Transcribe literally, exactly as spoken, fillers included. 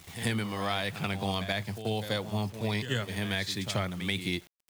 him and Mariah kind of going back and forth at one point. Yeah. Him actually trying to make it